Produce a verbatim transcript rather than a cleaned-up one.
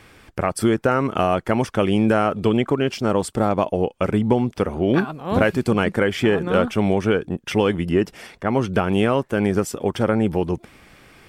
Pracuje tam a kamoška Linda do nekonečna rozpráva o rybom trhu. Áno. Vraj to je to najkrajšie, Áno. čo môže človek vidieť. Kamoš Daniel, ten je zase očaraný vodou.